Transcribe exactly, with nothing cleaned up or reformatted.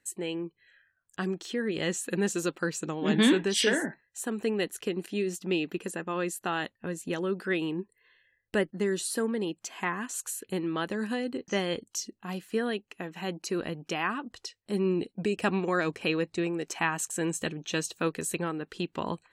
listening, I'm curious, and this is a personal one, mm-hmm, so this sure. is something that's confused me because I've always thought I was yellow-green, but there's so many tasks in motherhood that I feel like I've had to adapt and become more okay with doing the tasks instead of just focusing on the people.